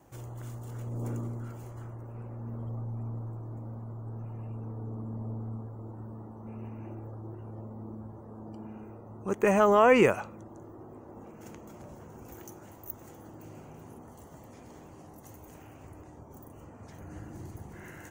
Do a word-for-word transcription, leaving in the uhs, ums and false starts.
What the hell are you?